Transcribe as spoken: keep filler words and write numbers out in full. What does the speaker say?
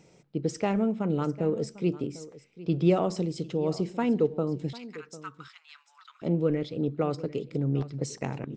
Die beskerming van landbou is krities. Die D A sal die situasie fyn dophou en verseker dat stappe geneem word om inwoners en die plaaslike ekonomie te beskerm.